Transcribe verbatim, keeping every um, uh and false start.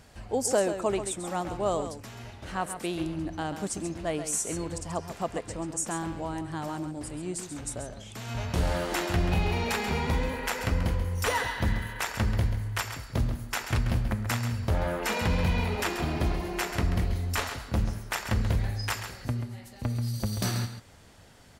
Also, colleagues from around the world have been uh, putting in place in order to help the public to understand why and how animals are used in research.